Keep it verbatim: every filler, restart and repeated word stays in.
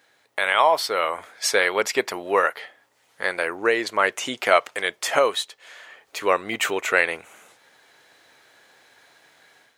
And I also say, let's get to work. And I raise my teacup in a toast to our mutual training.